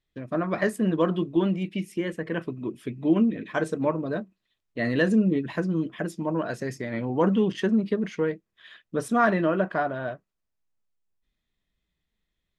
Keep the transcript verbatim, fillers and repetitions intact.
فانا بحس ان برضو الجون دي في سياسه كده في الجون، في الجون الحارس المرمى ده يعني لازم يبقى حارس حارس المرمى اساسي يعني. وبرضو الشاذلي كبر شويه. بس ما علينا، اقول لك على